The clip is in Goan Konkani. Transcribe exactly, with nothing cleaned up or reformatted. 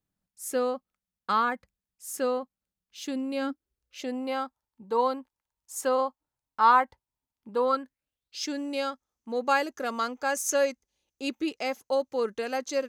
स आठ स शुन्य शुन्य दोन स आठ दोन शुन्य मोबायल क्रमांका सयत ईपीएफओ पोर्टलाचेर